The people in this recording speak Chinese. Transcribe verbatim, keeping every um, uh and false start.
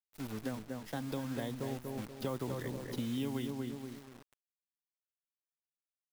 自证山东莱州府胶州人，锦衣卫